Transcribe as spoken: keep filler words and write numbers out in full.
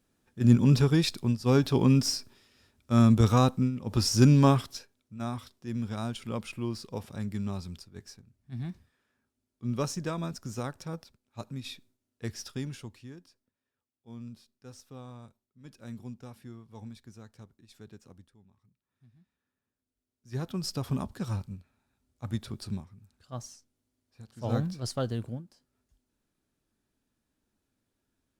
in den Unterricht und sollte uns äh, beraten, ob es Sinn macht, nach dem Realschulabschluss auf ein Gymnasium zu wechseln. Mhm. Und was sie damals gesagt hat, hat mich extrem schockiert. Und das war mit ein Grund dafür, warum ich gesagt habe, ich werde jetzt Abitur machen. Mhm. Sie hat uns davon abgeraten, Abitur zu machen. Krass. Sie hat warum? Gesagt, was war der Grund?